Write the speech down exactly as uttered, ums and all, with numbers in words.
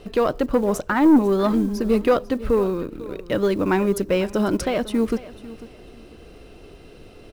gjort det på vores egen måder. Mm. Så vi har gjort det på, jeg ved ikke, hvor mange vi er tilbage efterhånden, treogtyve